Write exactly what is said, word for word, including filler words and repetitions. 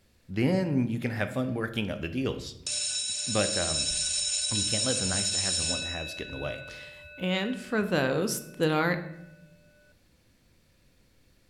then you can have fun working out the deals. But um, you can't let the nice to haves and want to haves get in the way. And for those that aren't